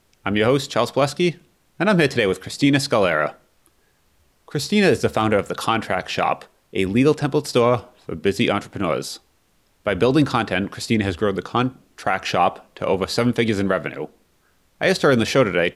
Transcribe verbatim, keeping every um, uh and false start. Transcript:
I'm your host, Charles Pawlowski, and I'm here today with Christina Scalera. Christina is the founder of The Contract Shop, a legal template store for busy entrepreneurs. By building content, Christina has grown The Contract Shop to over seven figures in revenue. I asked her in the show today